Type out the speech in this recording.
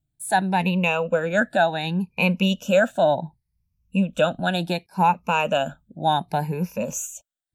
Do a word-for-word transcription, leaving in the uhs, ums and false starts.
somebody know where you're going and be careful. You don't want to get caught by the Wampa Hoofus.